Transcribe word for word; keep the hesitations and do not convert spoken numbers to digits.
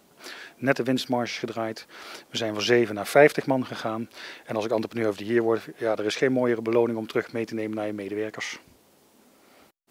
Net de winstmarges gedraaid. We zijn van zeven naar vijftig man gegaan. En als ik entrepreneur of the year word, ja, er is geen mooiere beloning om terug mee te nemen naar je medewerkers.